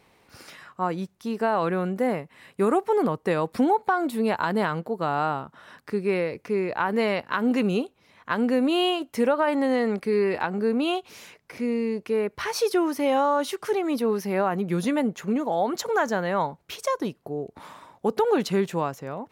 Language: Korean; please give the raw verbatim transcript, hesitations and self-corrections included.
아, 잊기가 어려운데 여러분은 어때요? 붕어빵 중에 안에 앙꼬가 그게 그 안에 앙금이 앙금이 들어가 있는 그 앙금이 그게 팥이 좋으세요? 슈크림이 좋으세요? 아니면 요즘엔 종류가 엄청나잖아요. 피자도 있고. 어떤 걸 제일 좋아하세요?